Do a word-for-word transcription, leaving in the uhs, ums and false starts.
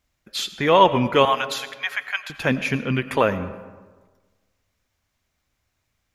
The album garnered significant attention and acclaim.